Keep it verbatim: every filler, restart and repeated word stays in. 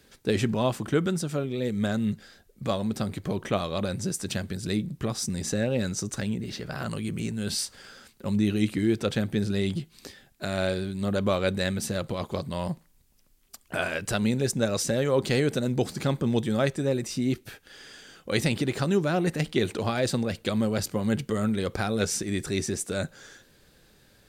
Det er jo ikke bra for klubben selvfølgelig, men bare med tanke på å klare den siste Champions League-plassen i serien, så trenger de ikke være noe minus om de ryker ut av Champions League, uh, når det bare er det vi ser på akkurat nå. Uh, terminlisten deres ser jo ok ut, den bortekampen mot United er litt kjip, og jeg tenker det kan jo være litt ekkelt å ha en sånn rekke med West Bromwich, Burnley og Palace i de tre siste.